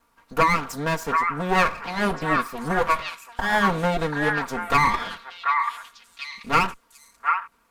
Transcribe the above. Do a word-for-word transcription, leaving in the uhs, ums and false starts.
God's message. We are all beautiful. You are all made in the image of God. That's